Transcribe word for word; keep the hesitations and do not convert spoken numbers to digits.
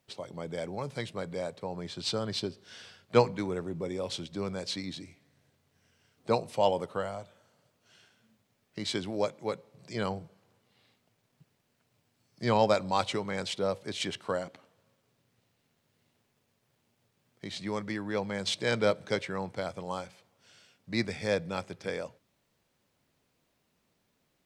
It's like my dad. One of the things my dad told me, he said, son, he said, don't do what everybody else is doing. That's easy. Don't follow the crowd. He says, what, what, you know, you know, all that macho man stuff, it's just crap. He said, you want to be a real man, stand up and cut your own path in life. Be the head, not the tail.